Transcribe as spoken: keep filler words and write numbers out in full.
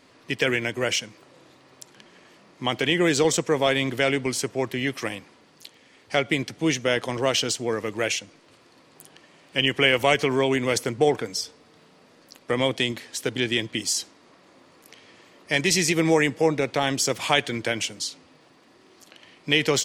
deterring aggression. Montenegro is also providing valuable support to Ukraine, helping to push back on Russia's war of aggression. And you play a vital role in Western Balkans, promoting stability and peace. And this is even more important at times of heightened tensions. NATO's